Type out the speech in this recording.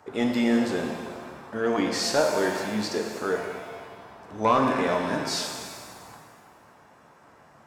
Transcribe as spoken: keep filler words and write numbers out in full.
Indians and early settlers used it for lung ailments.